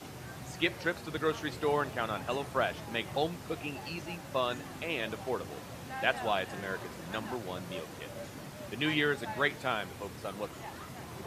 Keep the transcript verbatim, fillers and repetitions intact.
Skip trips to the grocery store and count on HelloFresh to make home cooking easy, fun, and affordable. That's why it's America's number one meal kit. The new year is a great time to focus on what's